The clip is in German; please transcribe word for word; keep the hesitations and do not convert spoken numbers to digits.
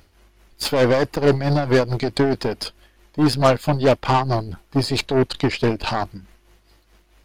Zwei weitere Männer werden getötet, diesmal von Japanern, die sich totgestellt haben.